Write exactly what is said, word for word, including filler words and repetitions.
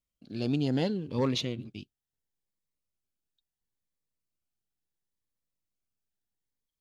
لامين يامال هو اللي شايل البيت.